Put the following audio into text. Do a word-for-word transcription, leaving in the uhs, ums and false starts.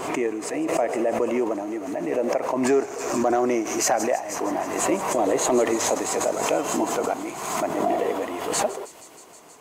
शक्तिहरू चाहिँ पार्टीलाई बलियो बनाउने भन्दा निरन्तर कमजोर बनाउने हिसाबले आएको हुनाले चाहिँ उहाँलाई संगठित सदस्यताबाट मुक्त गर्ने भन्ने निर्णय गरिएको छ।